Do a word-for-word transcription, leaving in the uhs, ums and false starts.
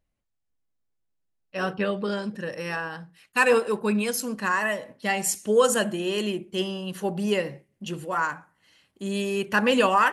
É o teu mantra, é a. Cara, eu, eu conheço um cara que a esposa dele tem fobia de voar e tá melhor.